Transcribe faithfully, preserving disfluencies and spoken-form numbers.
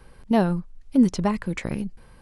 No, in the tobacco trade.